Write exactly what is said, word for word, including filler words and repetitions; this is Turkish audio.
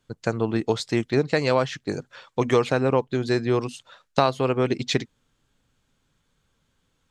internetten dolayı o site yüklenirken yavaş yüklenir. O görselleri optimize ediyoruz. Daha sonra böyle içerik